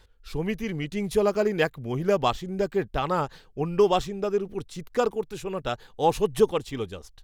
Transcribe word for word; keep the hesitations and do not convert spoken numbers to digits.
সমিতির মিটিং চলাকালীন এক মহিলা বাসিন্দাকে টানা অন্য বাসিন্দাদের উপর চিৎকার করতে শোনাটা অসহ্যকর ছিল জাস্ট!